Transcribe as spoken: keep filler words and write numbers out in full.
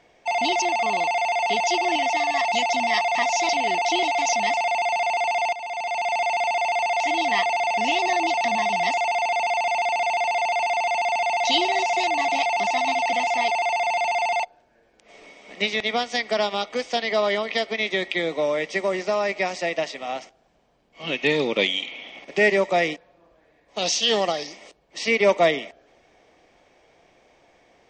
にじゅうご、越後湯沢行きが発車中休いたします。次は上野に停まります。黄色い線までお下がりください。にじゅうにばん線からマックス谷川よんひゃくにじゅうきゅうごう越後湯沢行き発車いたします。はい、で、オーライ。で、了解。C オーライ。C 了解。